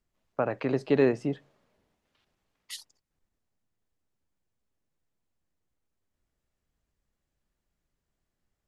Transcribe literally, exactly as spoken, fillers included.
¿Para qué les quiere decir?